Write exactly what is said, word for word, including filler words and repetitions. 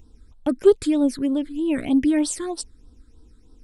a good deal as we live here and be ourselves.